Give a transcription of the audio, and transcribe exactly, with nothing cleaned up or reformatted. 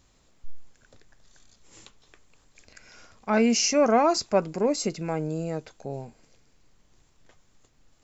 а еще раз подбросить монетку